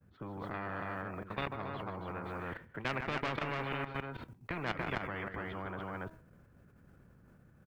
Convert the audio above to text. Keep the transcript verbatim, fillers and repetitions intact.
So uh, the clubhouse room with us. Bring down the clubhouse room with us. Do not be afraid to join us. Join us.